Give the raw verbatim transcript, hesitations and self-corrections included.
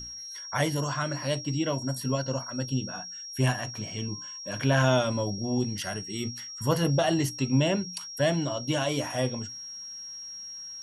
عايز اروح اعمل حاجات كتيره، وفي نفس الوقت اروح اماكن يبقى فيها اكل حلو، اكلها موجود، مش عارف ايه. في فتره بقى الاستجمام، فاهم، نقضيها اي حاجه، مش